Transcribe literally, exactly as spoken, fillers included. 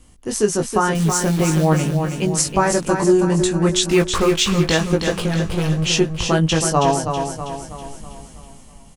This is a fine Sunday morning, in spite of the gloom into which the approaching death of the campaign should plunge us all.